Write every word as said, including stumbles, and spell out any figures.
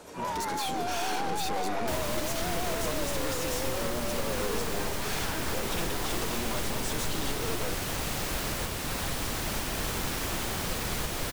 так сказать, всевозможных совместимости с кто-то понимает французский.